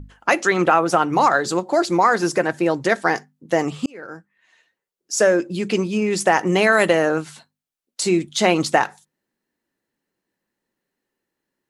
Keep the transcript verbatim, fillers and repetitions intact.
I dreamed I was on Mars. Well, of course, Mars is going to feel different than here. So you can use that narrative to change that.